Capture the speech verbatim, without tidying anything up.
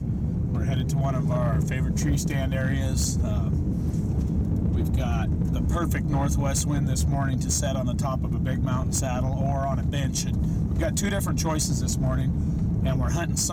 We're headed to one of our favorite tree stand areas. Uh, we've got the perfect northwest wind this morning to set on the top of a big mountain saddle or on a bench. And we've got two different choices this morning, and we're hunting